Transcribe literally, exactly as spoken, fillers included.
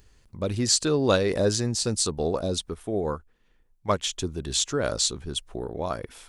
But he still lay as insensible as before, much to the distress of his poor wife.